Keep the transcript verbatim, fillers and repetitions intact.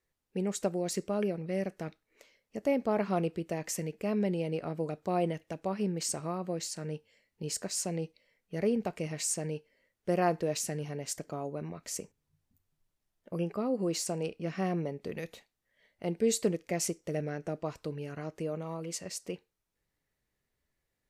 Minusta vuosi paljon verta, ja tein parhaani pitääkseni kämmenieni avulla painetta pahimmissa haavoissani, niskassani ja rintakehässäni, perääntyessäni hänestä kauemmaksi. Olin kauhuissani ja hämmentynyt. En pystynyt käsittelemään tapahtumia rationaalisesti.